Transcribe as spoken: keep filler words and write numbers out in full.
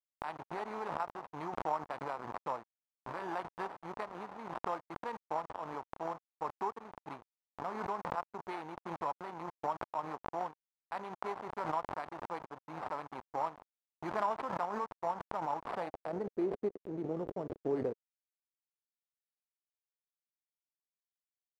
and here you will have this new font that you have installed. Well, like this, you can easily install different fonts on your phone for totally free. Now you don't have to pay anything to apply new fonts on your phone, and in case if you are not satisfied with these seventy fonts, you can also download fonts from outside and then paste it in the monofont folder.